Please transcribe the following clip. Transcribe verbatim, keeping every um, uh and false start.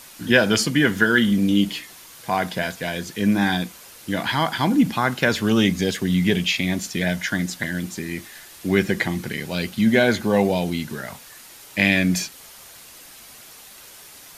Yeah, this will be a very unique podcast, guys, in that, you know, how, how many podcasts really exist where you get a chance to have transparency with a company? Like, you guys grow while we grow. And